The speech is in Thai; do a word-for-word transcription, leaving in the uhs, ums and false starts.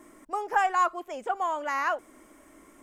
มึงเคยรอกูสี่ชั่วโมงแล้ว